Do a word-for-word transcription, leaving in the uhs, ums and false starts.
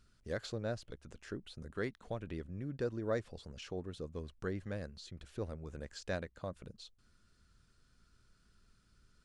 The excellent aspect of the troops and the great quantity of new deadly rifles on the shoulders of those brave men seemed to fill him with an ecstatic confidence.